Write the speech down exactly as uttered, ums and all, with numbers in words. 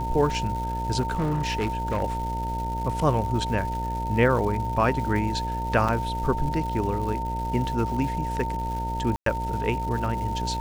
portion is a cone-shaped gulf, a funnel whose neck, narrowing by degrees, dives perpendicularly into the leafy thicket to a depth of eight or nine inches.